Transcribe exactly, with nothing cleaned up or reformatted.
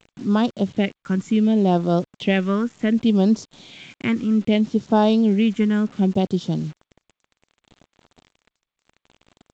might affect consumer level travel sentiments and intensifying regional competition.